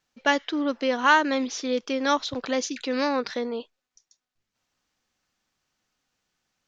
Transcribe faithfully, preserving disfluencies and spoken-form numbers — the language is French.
Pas tout l'opéra, même si les ténors sont classiquement entraînés.